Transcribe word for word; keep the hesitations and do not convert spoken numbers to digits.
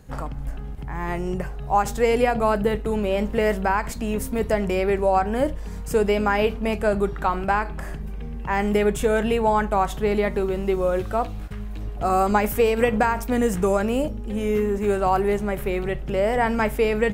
Cup. And Australia got their two main players back, Steve Smith and David Warner, so they might make a good comeback and they would surely want Australia to win the World Cup. Uh, my favorite batsman is Dhoni. He, he was always my favorite player, and my favorite